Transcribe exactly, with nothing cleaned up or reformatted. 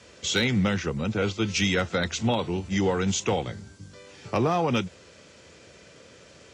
Same measurement as the G F X model you are installing. Allow an